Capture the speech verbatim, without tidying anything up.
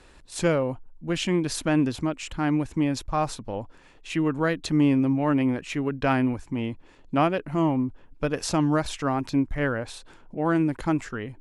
So, wishing to spend as much time with me as possible, she would write to me in the morning that she would dine with me, not at home, but at some restaurant in Paris, or in the country,